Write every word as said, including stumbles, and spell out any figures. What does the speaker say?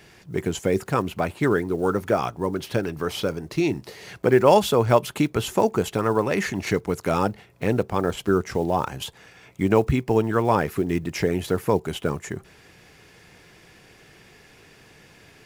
because faith comes by hearing the Word of God, Romans ten and verse seventeen. But it also helps keep us focused on our relationship with God and upon our spiritual lives. You know people in your life who need to change their focus, don't you?